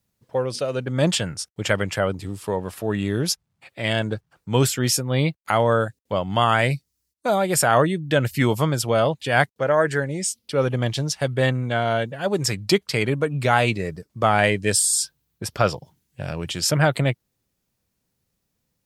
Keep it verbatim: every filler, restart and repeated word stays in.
portals to other dimensions, which I've been traveling through for over four years. And most recently, our, well, my, well, I guess our, you've done a few of them as well, Jack, but our journeys to other dimensions have been, uh, I wouldn't say dictated, but guided by this, this puzzle, uh, which is somehow connected.